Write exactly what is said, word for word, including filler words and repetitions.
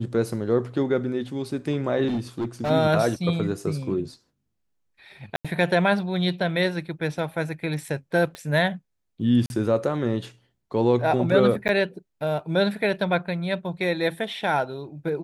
de peça melhor, porque o gabinete você tem mais Ah, flexibilidade para fazer sim, essas sim. coisas. Aí fica até mais bonita a mesa que o pessoal faz aqueles setups, né? Isso, exatamente. Coloca, Ah, o meu não compra. ficaria, ah, o meu não ficaria tão bacaninha porque ele é fechado. O, pe-